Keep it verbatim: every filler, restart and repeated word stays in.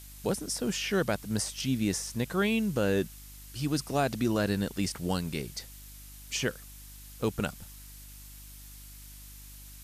Wasn't so sure about the mischievous snickering, but he was glad to be let in at least one gate. Sure, open up.